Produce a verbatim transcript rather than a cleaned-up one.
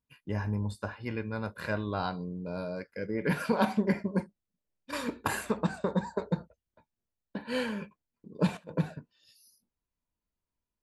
يعني مستحيل ان انا اتخلى عن آه، كاريري.